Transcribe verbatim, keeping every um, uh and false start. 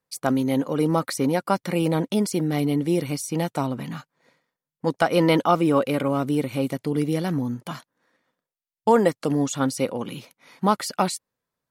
Rakastaminen oli Maxin ja Katriinan ensimmäinen virhe sinä talvena, mutta ennen avioeroa virheitä tuli vielä monta. Onnettomuushan se oli. Max asti